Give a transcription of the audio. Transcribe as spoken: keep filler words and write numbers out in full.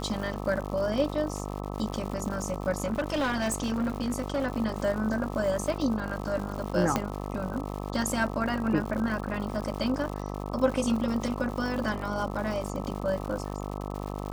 escuchen al cuerpo de ellos y que pues no se esfuercen, porque la verdad es que uno piensa que al final todo el mundo lo puede hacer y no, no todo el mundo puede no. hacer un ayuno, ya sea por alguna sí. enfermedad crónica que tenga o porque simplemente el cuerpo de verdad no da para ese tipo de cosas.